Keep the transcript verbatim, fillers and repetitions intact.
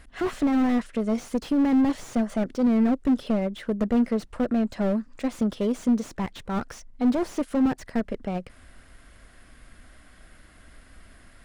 Half an hour after this, the two men left Southampton in an open carriage with the banker's portmanteau, dressing-case and dispatch-box, and Joseph Wilmot's carpet-bag.